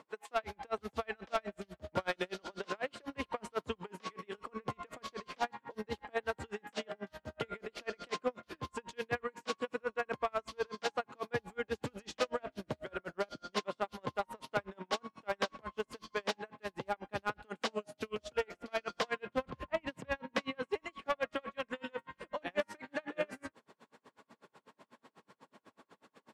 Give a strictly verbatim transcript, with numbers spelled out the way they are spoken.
zeigen tausendzweihunderteins. Meine Hinrunde reicht, um dich Bastard zu besiegen. Ihre Kunde dient der Vollständigkeit, um dich Penner zu sezieren. Gegen dich, kleine Kecko, sind Generics zu treffen und deine Bars würden besser kommen, würdest du sie stumm rappen. Werde mit Rappen lieber schaffen und das aus deinem Mund. Deine Punches sind behindert, denn sie haben keine Hand und Fuß. Du schlägst meine Freunde tot. Ey, das werden wir sehen. Ich komme mit George und Lilith und wir ficken dein List.